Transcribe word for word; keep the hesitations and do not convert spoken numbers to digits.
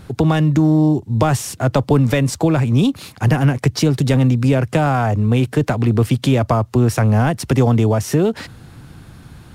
pemandu bas ataupun van sekolah ini, anak-anak kecil tu jangan dibiarkan. Mereka tak boleh berfikir apa-apa sangat seperti orang dewasa.